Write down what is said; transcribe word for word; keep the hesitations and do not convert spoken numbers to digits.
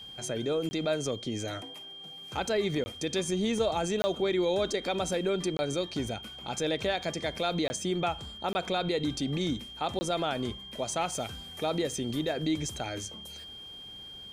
Saidon Tibanzokiza. Hata hivyo, tetesi hizo hazina ukweli wowote kama Saidon Tibanzokiza ataelekea katika klabu ya Simba ama klabu ya D T B hapo zamani. Kwa sasa klabu ya Singida Big Stars.